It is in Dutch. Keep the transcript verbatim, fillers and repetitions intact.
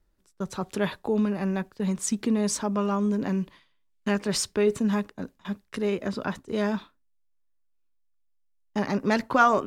dat gaat terugkomen en dat ik terug in het ziekenhuis ga belanden en dat er spuiten ga, ga krijgen en zo echt, ja. En, en ik merk wel,